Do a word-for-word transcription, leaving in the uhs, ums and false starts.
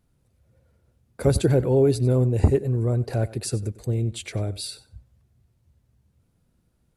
Custer had always known the hit-and-run tactics of the Plains tribes.